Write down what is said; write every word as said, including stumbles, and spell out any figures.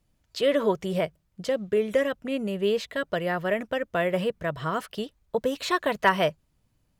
चिढ़ होती है जब बिल्डर अपने निवेश का पर्यावरण पर पड़ रहे प्रभाव की उपेक्षा करता है।